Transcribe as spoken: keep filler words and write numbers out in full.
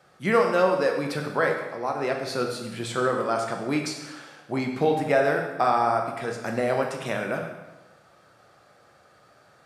You don't know that we took a break. A lot of the episodes you've just heard over the last couple weeks, we pulled together uh, because Anea went to Canada.